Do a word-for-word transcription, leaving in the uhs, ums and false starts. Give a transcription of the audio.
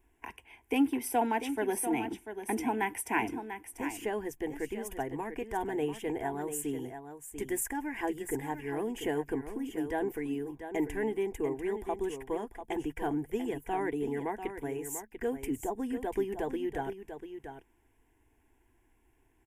Thank you so much, for listening. so much for listening. Until next time. Until next time. This show has been this produced by been Market produced Domination, by Market L L C. L L C. To discover how to you can have your own show completely done for you and turn it into a real published book and become the authority in your marketplace, go to w w w dot